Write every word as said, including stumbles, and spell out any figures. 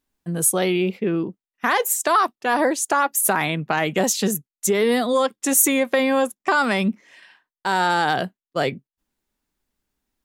And this lady who had stopped at her stop sign, but I guess just didn't look to see if anyone was coming, uh, like